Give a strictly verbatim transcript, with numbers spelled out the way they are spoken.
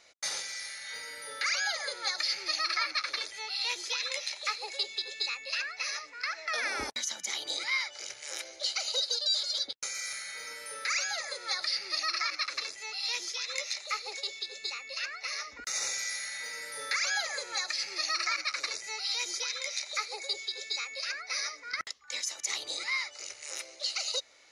They're so tiny. They're so tiny.